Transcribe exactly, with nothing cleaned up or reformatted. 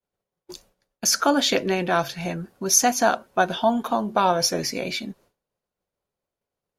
A scholarship named after him was set up by the Hong Kong Bar Association.